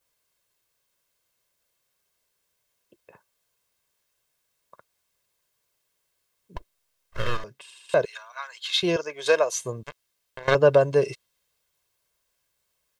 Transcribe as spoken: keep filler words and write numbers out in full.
Evet, süper ya. Yani iki şehir de güzel aslında. Bu arada ben de